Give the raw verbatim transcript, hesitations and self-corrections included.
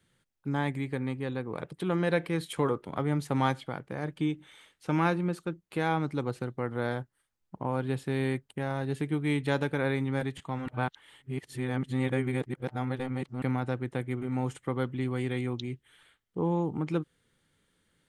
ना एग्री करने की अलग बात है, चलो मेरा केस छोड़ो तुम, अभी हम समाज पे आते हैं यार कि समाज में इसका क्या मतलब असर पड़ रहा है। और जैसे क्या, जैसे क्योंकि ज़्यादातर अरेंज मैरिज कॉमन है, इंजीनियर भी कहती है में उनके माता पिता की भी मोस्ट प्रोबेबली वही रही होगी। तो मतलब